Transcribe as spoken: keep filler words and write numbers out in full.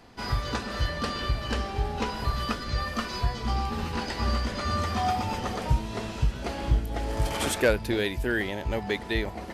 Just got a two eighty-three in it, no big deal.